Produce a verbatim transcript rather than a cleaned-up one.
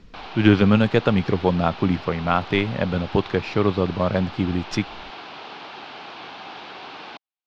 Üdvözlöm Önöket, a mikrofonnál Kulifai Máté, ebben a podcast sorozatban rendkívüli cikk